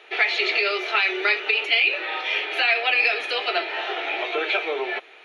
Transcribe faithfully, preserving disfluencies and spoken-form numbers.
Prestige Girls Home Rugby team. So what have we got in store for them? I've got a couple of little